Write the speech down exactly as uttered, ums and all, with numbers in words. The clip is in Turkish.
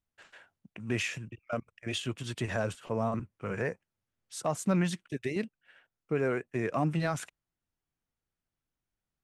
beş yüz bilmem beş yüz otuz iki Hz falan böyle. Aslında müzik de değil. Böyle e, ambiyans